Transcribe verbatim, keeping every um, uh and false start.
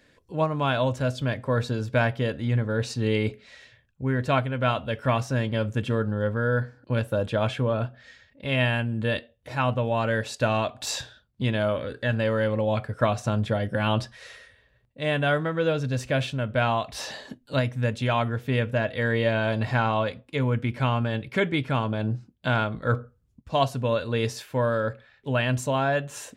One of my Old Testament courses back at the university, we were talking about the crossing of the Jordan River with uh, Joshua and how the water stopped, you know, and they were able to walk across on dry ground. And I remember there was a discussion about like the geography of that area and how it, it would be common, it could be common, um, or possible at least, for landslides